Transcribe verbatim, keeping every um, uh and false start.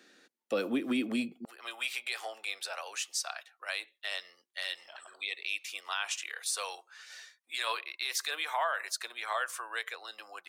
But we, we, we, I mean, we could get home games out of Oceanside, right? And and yeah. I mean, we had eighteen last year, so you know it's going to be hard. It's going to be hard for Rick at Lindenwood to